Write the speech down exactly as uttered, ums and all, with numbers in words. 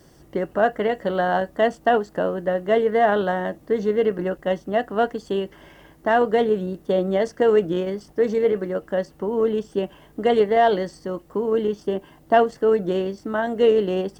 Ты покрякла, кастау скауда, гальвяла, тоже верблю, косняк вакси, тау гальвите, няска удес, тоже верблю, каспулиси, гальвялы сукулиси, тау скаудес, манга и лес,